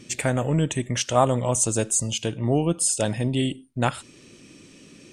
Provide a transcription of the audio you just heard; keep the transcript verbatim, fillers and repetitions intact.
keiner unnötigen Strahlung auszusetzen, stellt Moritz sein Handy nachts